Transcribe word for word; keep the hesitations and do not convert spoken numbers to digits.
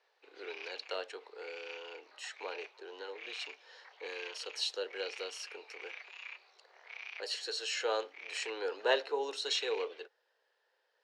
ürünler daha çok e, düşük maliyetli ürünler olduğu için e, satışlar biraz daha sıkıntılı. Açıkçası şu an düşünmüyorum. Belki olursa şey olabilir.